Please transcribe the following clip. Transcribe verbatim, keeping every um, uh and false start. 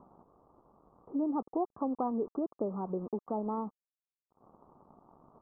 Liên Hợp Quốc thông qua nghị quyết về hòa bình Ukraine.